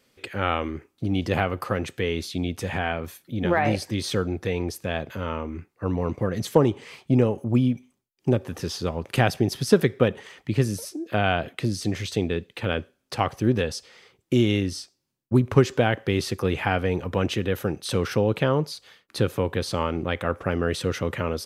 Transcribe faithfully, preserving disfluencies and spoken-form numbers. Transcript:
um, you need to have a Crunchbase. You need to have, you know, right. these, these certain things that um, are more important. It's funny, you know, we, not that this is all Caspian specific, but because it's, uh, because it's interesting to kind of talk through this, is we push back basically having a bunch of different social accounts to focus on, like our primary social account is